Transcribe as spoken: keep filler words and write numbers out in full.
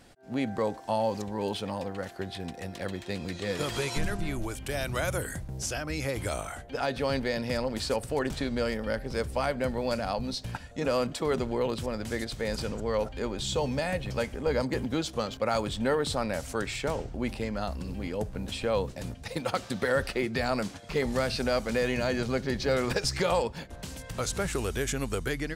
We broke all the rules and all the records and, and everything we did. The Big Interview with Dan Rather, Sammy Hagar. I joined Van Halen. We sell forty-two million records. They have five number one albums, you know, and tour the world as one of the biggest bands in the world. It was so magic. Like, look, I'm getting goosebumps, but I was nervous on that first show. We came out and we opened the show, and they knocked the barricade down and came rushing up, and Eddie and I just looked at each other, let's go. A special edition of The Big Interview.